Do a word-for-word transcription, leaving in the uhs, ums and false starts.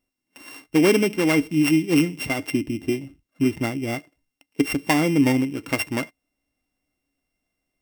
The way to make your life easy isn't ChatGPT, at least not yet. It's to find the moment your customer